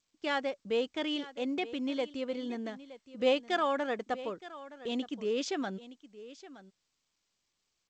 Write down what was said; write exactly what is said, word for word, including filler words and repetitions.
ക്കാതെ ബേക്കറിയിൽ എന്റെ പിന്നിലെത്തിയവരിൽ നിന്ന് ബേക്കർ ഓർഡർ എടുത്തപ്പോൾ എനിക്ക് ദേഷ്യം വന്നു.